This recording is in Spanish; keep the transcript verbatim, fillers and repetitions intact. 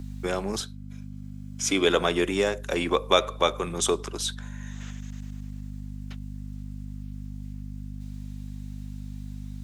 Veamos. Si ve la mayoría, ahí va, va, va con nosotros.